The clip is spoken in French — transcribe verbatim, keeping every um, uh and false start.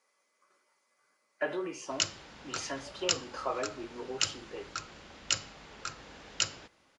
Adolescent, il s'inspire du travail de neurochimie.